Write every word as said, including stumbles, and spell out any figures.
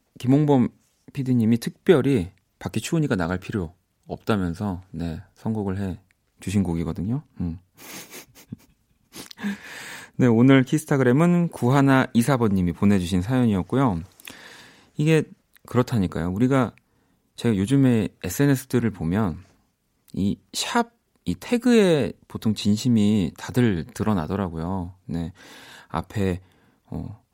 김홍범 피디님이 특별히 밖에 추우니까 나갈 필요 없다면서 네 선곡을 해 주신 곡이거든요. 음. 네, 오늘 키스타그램은 구하나이사번님이 보내주신 사연이었고요. 이게 그렇다니까요. 우리가 제가 요즘에 에스엔에스들을 보면 이 샵, 이 태그에 보통 진심이 다들 드러나더라고요. 네, 앞에 어,